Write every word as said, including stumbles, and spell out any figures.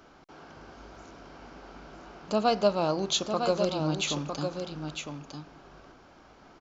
давай давай лучше давай, поговорим давай, о чем-то поговорим о чем-то